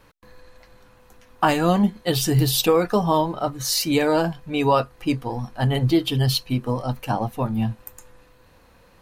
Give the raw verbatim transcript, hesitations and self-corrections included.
Ione is the historical home of the Sierra Miwok people, an indigenous people of California.